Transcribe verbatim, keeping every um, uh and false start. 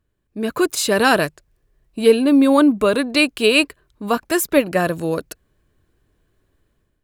مےٚ کھوٚت شرارت ییٚلہ نہٕ میون برتھ ڈے کیک وقتس پیٹھ گرٕ ووت۔